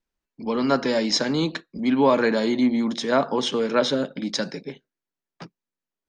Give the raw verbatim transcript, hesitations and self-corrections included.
Borondatea izanik, Bilbo Harrera hiri bihurtzea oso erraza litzateke.